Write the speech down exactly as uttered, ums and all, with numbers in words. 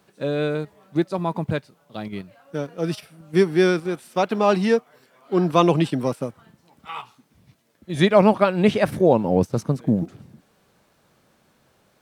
äh, wird es auch mal komplett reingehen. Ja, also ich, wir, wir sind das zweite Mal hier und waren noch nicht im Wasser. Ihr seht auch noch gar nicht erfroren aus, das ist ganz gut.